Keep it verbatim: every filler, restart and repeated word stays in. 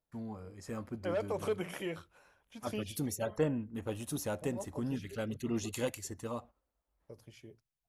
Bon, euh, essaie un peu Et de, là, de, t'es en train de- d'écrire. Tu Ah, pas du tout, triches. mais c'est Athènes. Mais pas du tout, c'est Athènes, Comment c'est t'as connu avec triché? la mythologie grecque, et cetera. T'as triché.